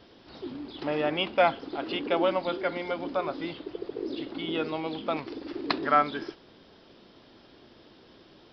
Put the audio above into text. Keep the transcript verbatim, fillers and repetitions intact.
medianita a chica. Bueno, pues que a mí me gustan así, chiquillas, no me gustan grandes.